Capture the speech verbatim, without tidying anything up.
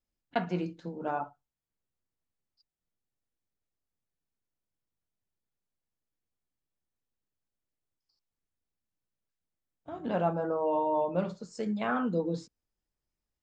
addirittura. Allora me lo, me lo sto segnando così.